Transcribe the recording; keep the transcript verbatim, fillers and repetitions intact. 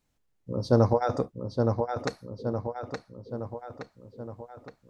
عشان اخواته عشان اخواته عشان اخواته عشان اخواته عشان اخواته